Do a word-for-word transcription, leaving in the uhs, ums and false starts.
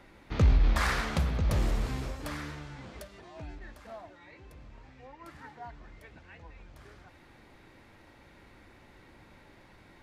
Forward or backwards?